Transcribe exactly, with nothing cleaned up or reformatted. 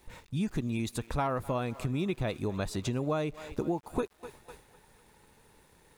you can use to clarify and communicate your message in a way that will quick